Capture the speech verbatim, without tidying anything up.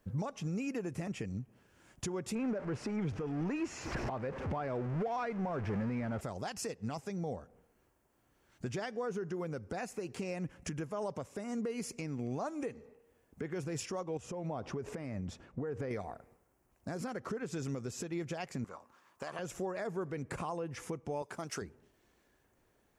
much needed attention to a team that receives the least of it by a wide margin in the N F L. That's it, nothing more. The Jaguars are doing the best they can to develop a fan base in London because they struggle so much with fans where they are. That's not a criticism of the city of Jacksonville. That has forever been college football country.